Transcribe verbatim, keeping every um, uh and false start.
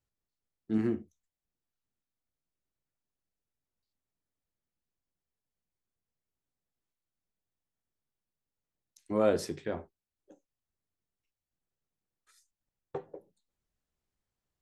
Mhm. Ouais, c'est clair.